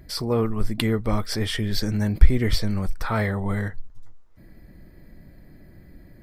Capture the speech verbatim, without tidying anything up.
Slowed with gearbox issues, and then Peterson with tire wear.